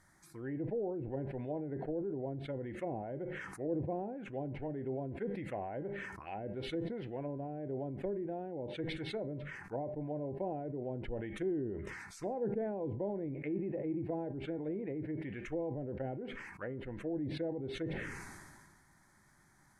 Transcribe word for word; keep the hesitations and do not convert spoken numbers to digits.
Three to fours went from one and a quarter to one seventy-five. Four to fives, one twenty to one fifty-five. Five to sixes, one oh nine to one thirty-nine, while six to sevens brought from one oh five to one twenty-two. Slaughter cows boning eighty to eighty-five percent lean, eight fifty to twelve hundred pounders, range from forty-seven to six.